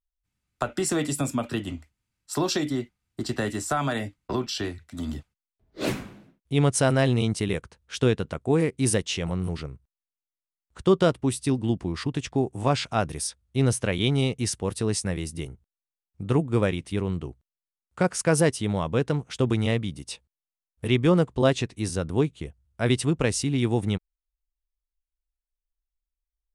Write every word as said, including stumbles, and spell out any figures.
Подписывайтесь на Smart Reading. Слушайте и читайте самые лучшие книги. Эмоциональный интеллект. Что это такое и зачем он нужен? Кто-то отпустил глупую шуточку в ваш адрес, и настроение испортилось на весь день. Друг говорит ерунду. Как сказать ему об этом, чтобы не обидеть? Ребенок плачет из-за двойки, а ведь вы просили его внимания.